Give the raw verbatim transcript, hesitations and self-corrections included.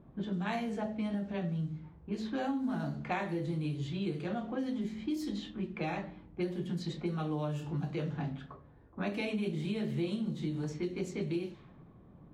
mais a pena para mim. Isso é uma carga de energia que é uma coisa difícil de explicar dentro de um sistema lógico matemático. Como é que a energia vem de você perceber